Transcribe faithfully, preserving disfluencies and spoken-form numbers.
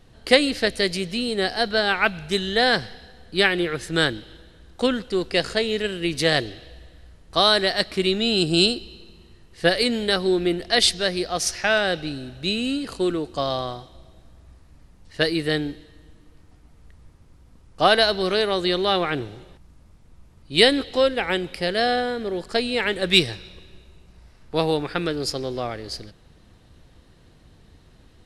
كيف تجدين أبا عبد الله يعني عثمان؟ قلت كخير الرجال. قال أكرميه فإنه من أشبه أصحابي بي خلقا. فإذا قال أبو هريرة رضي الله عنه ينقل عن كلام رقية عن أبيها وهو محمد صلى الله عليه وسلم.